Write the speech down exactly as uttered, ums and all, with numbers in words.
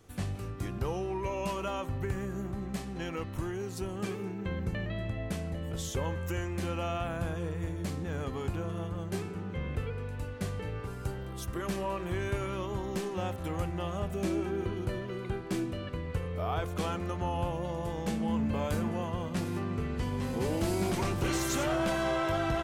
You know, Lord, I've been in a prison for something that I've never done. It's been one hill after another, I've climbed them all one by one. Oh, but this time